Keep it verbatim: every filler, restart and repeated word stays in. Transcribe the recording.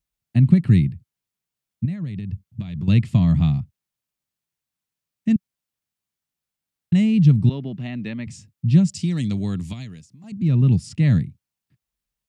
and Quick Read. Narrated by Blake Farha. In an age of global pandemics, just hearing the word virus might be a little scary.